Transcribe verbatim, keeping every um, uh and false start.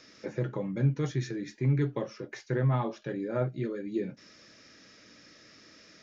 parecer conventos y se distingue por su extrema austeridad y obediencia.